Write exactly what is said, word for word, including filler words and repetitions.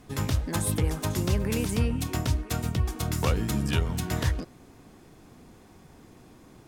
На стрелки не гляди. Пойдем.